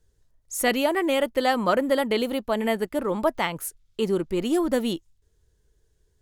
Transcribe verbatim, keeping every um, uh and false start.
சரியான நேரத்துல மருந்தெல்லாம் டெலிவரி பண்ணுனதுக்கு ரொம்ப தேங்க்ஸ். இது ஒரு பெரிய உதவி.